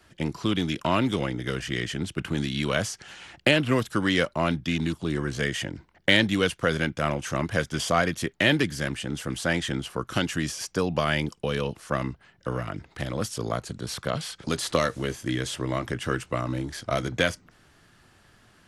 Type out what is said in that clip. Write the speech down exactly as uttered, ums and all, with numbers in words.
including the ongoing negotiations between the U S and North Korea on denuclearization. And U S President Donald Trump has decided to end exemptions from sanctions for countries still buying oil from Iran. Panelists, a lot to discuss. Let's start with the uh, Sri Lanka church bombings. Uh, the death